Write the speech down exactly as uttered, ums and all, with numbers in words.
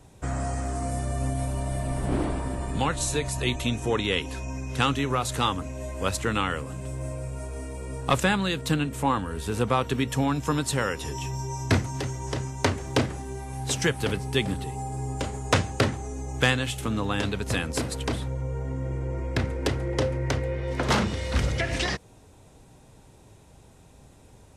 March sixth, eighteen forty-eight, County Roscommon, Western Ireland. A family of tenant farmers is about to be torn from its heritage, stripped of its dignity, banished from the land of its ancestors.